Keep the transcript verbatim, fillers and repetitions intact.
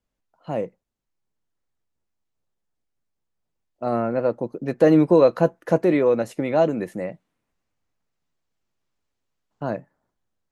はい。ああ、なんかこう、絶対に向こうが勝、勝てるような仕組みがあるんですね。はい。